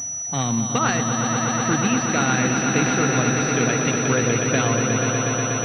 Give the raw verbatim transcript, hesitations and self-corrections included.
Um, but for these guys, they sort of understood, I think, where they fell.